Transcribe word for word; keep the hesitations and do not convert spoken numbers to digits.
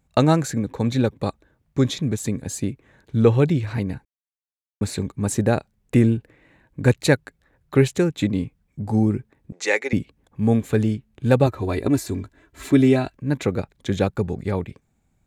ꯑꯉꯥꯡꯁꯤꯡꯅ ꯈꯣꯝꯖꯤꯜꯂꯛꯄ ꯄꯨꯟꯁꯤꯟꯕꯁꯤꯡ ꯑꯁꯤ ꯂꯣꯍꯔꯤ ꯍꯥꯏꯅ ꯑꯃꯁꯨꯡ ꯃꯁꯤꯗ ꯇꯤꯜ, ꯒꯆꯆꯛ, ꯀ꯭ꯔꯤꯁꯇꯦꯜ ꯆꯤꯅꯤ, ꯒꯨꯔ, ꯖꯦꯒꯔꯤ, ꯃꯨꯡꯐꯂꯤ, ꯂꯩꯕꯥꯛꯍꯋꯥꯏ ꯑꯃꯁꯨꯡ ꯐꯨꯂꯤꯌꯥ ꯅꯠꯇ꯭ꯔꯒ ꯆꯨꯖꯥꯛ ꯀꯕꯣꯛ ꯌꯥꯎꯔꯤ꯫